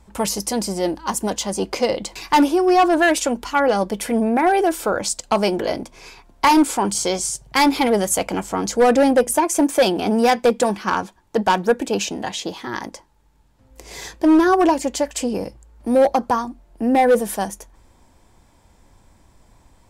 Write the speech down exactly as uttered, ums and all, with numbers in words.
Protestantism as much as he could. And here we have a very strong parallel between Mary the First of England and Francis and Henry the Second of France, who are doing the exact same thing, and yet they don't have the bad reputation that she had. But now I would like to talk to you more about Mary the First.